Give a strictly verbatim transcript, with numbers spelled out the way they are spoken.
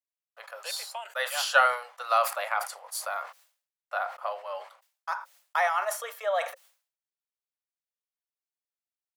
because they'd be fun. They've yeah. shown the love they have towards that that whole world. I, I honestly feel like